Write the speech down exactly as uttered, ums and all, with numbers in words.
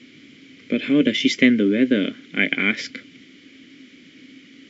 "But how does she stand the weather?" I asked.